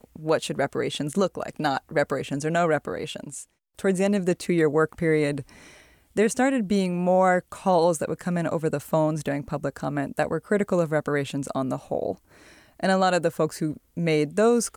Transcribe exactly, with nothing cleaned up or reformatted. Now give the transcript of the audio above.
what should reparations look like, not reparations or no reparations. Towards the end of the two-year work period, there started being more calls that would come in over the phones during public comment that were critical of reparations on the whole. And a lot of the folks who made those